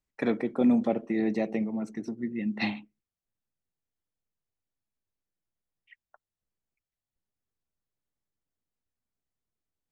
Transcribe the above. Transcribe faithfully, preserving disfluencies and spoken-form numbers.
Creo que con un partido ya tengo más que suficiente.